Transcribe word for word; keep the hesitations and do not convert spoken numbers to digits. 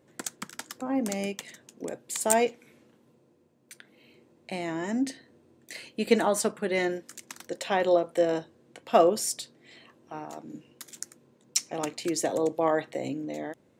by Meg website. And you can also put in the title of the, the post. Um, I like to use that little bar thing there.